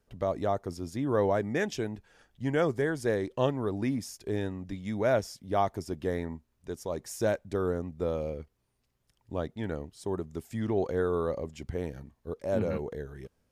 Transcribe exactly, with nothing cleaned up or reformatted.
about Yakuza Zero, I mentioned, you know, there's a unreleased in the U S Yakuza game that's like set during the, like, you know, sort of the feudal era of Japan, or Edo mm-hmm. area.